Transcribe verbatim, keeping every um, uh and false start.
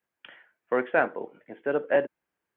For example, instead of editing